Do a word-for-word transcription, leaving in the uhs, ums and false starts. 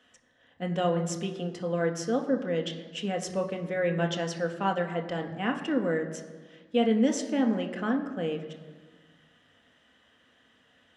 And though in speaking to Lord Silverbridge she had spoken very much as her father had done afterwards, yet in this family conclave